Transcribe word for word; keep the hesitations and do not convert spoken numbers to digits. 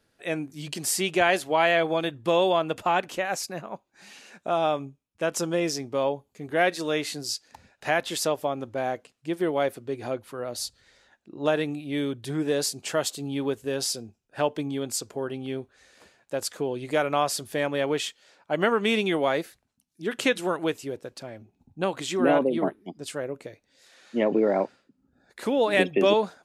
And you can see, guys, why I wanted Bo on the podcast now. Um, that's amazing, Bo. Congratulations. Pat yourself on the back. Give your wife a big hug for us, letting you do this and trusting you with this and helping you and supporting you. That's cool. You got an awesome family. I wish I remember meeting your wife. Your kids weren't with you at that time. No, because you were no, out. You were, that's right. Okay. Yeah, we were out. Cool. And Bo,